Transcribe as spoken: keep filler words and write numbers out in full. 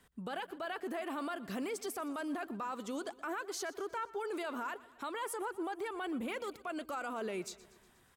बरख बरख धरि हमर घनिष्ठ सम्बन्धक बावजूद अहाँक शत्रुतापूर्ण व्यवहार हमरा सभक मध्य मनभेद उत्पन्न कऽ रहल अछि।